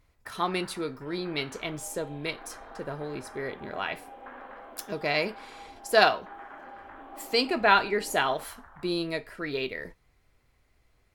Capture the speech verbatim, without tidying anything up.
come into agreement and submit to the Holy Spirit in your life. Okay? So, think about yourself being a creator.